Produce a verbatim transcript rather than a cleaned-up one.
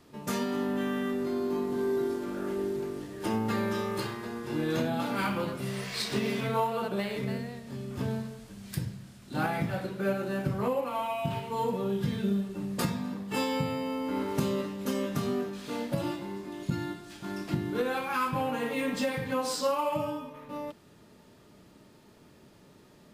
Well, I'm a steamroller, baby, like nothing better than to roll all over you. Well, I'm gonna inject your soul